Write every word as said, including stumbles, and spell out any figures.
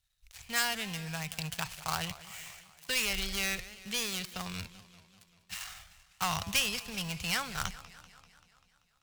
när det nu verkligen klaffar, så är det ju, det är ju som, ja, det är ju som ingenting annat.